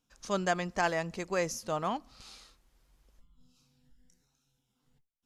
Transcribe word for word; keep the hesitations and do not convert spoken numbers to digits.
Fondamentale anche questo, no?